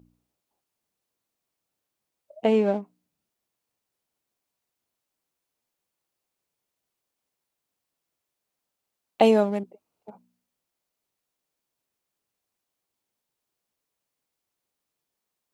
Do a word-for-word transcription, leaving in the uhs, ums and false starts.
أيوه. أيوه بجد صح.